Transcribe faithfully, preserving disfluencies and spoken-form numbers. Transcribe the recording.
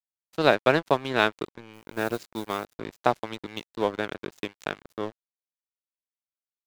So like, but then for me, like, I'm in another school mah, so it's tough for me to meet two of them at the same time. So